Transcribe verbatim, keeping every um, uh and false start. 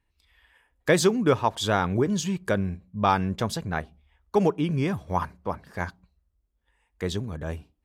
Cái dũng được học giả Nguyễn Duy Cần bàn trong sách này có một ý nghĩa hoàn toàn khác. Cái dũng ở đây